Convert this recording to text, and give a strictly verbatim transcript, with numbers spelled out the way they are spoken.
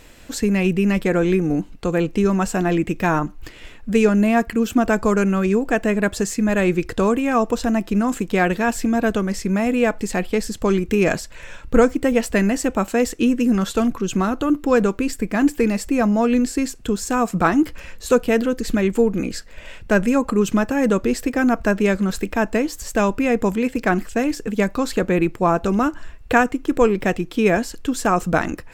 Είναι η Ντίνα Κερολίμου, το δελτίο μας αναλυτικά. Δύο νέα κρούσματα κορονοϊού κατέγραψε σήμερα η Βικτόρια, όπως ανακοινώθηκε αργά σήμερα το μεσημέρι από τις αρχές της πολιτείας. Πρόκειται για στενές επαφές ήδη γνωστών κρουσμάτων που εντοπίστηκαν στην εστία μόλυνσης του South Bank, στο κέντρο της Μελβούρνης. Τα δύο κρούσματα εντοπίστηκαν από τα διαγνωστικά τεστ, στα οποία υποβλήθηκαν χθες διακόσια περίπου άτομα, κάτοικοι πολυκατοικίας του South Bank.